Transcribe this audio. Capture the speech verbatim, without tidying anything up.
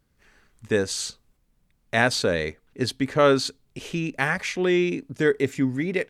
this essay is because he actually, there, if you read it